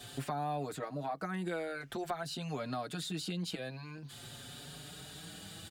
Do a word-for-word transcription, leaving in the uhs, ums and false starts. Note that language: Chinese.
突发，我是阮慕骅。刚刚一个突发新闻哦，就是先前